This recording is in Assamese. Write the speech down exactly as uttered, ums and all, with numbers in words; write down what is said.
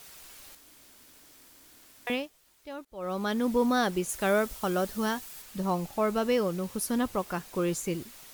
তেওঁৰ পৰমাণু বোমা আৱিষ্কাৰৰ ফলত হোৱা ধ্বংসৰ বাবে অনুশোচনা প্ৰকাশ কৰিছিল।